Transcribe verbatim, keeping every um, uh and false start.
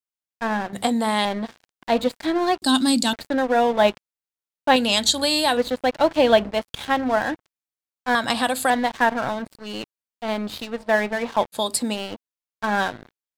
Um, and then I just kind of like got my ducks in a row, like financially. I was just like, okay, like this can work. Um, I had a friend that had her own suite, and she was very, very helpful to me. Um,